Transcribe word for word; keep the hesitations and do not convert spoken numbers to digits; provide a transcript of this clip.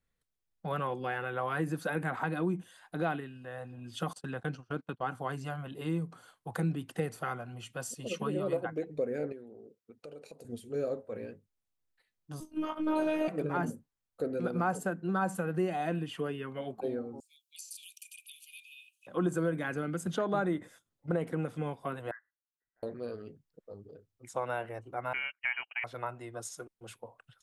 وانا والله يعني لو عايز أفس- ارجع لحاجه قوي، ارجع لل- للشخص اللي كانش مشتت وعارف هو عايز يعمل ايه، وكان بيجتهد فعلا مش بس أكيد شويه يعني الواحد ويرجع تاني. بيكبر يعني وبيضطر يتحط في مسؤولية أكبر يعني. بس مع مع يحمل مع هم. كنا مع لما السعد- مع السعوديه اقل شويه أيوه. ومعاكم. قول لي زمان ارجع زمان، بس ان شاء الله يعني ربنا يكرمنا في موقع قادم يعني. آمين. آمين. خلصانه يا غالي انا، عشان عندي بس مشوار.